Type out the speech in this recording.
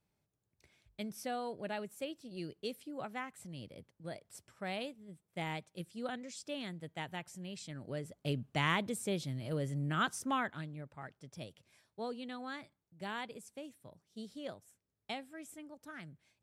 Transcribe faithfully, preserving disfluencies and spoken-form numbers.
And so what I would say to you, if you are vaccinated, let's pray that if you understand that that vaccination was a bad decision, it was not smart on your part to take. Well, you know what? God is faithful. He heals every single time.